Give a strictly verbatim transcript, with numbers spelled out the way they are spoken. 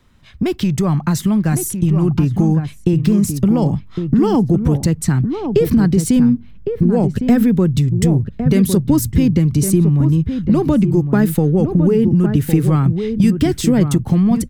make e do am as long as e no dey go against law. Law go protect am. If na the same work everybody do, dem suppose pay dem the same money. Nobody go buy for work wey no dey favor am. You get right to comot